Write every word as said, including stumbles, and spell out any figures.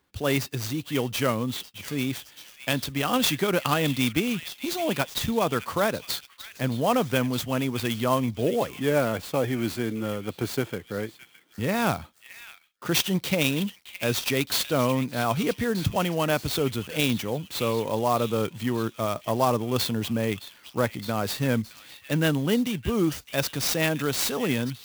plays Ezekiel Jones, thief. And to be honest, you go to I M D B, he's only got two other credits. And one of them was when he was a young boy. Yeah, I saw he was in uh, the Pacific, right? Yeah. Christian Kane as Jake Stone. Now, he appeared in twenty-one episodes of Angel, so a lot of the viewer, uh, a lot of the listeners may recognize him. And then Lindy Booth as Cassandra Cillian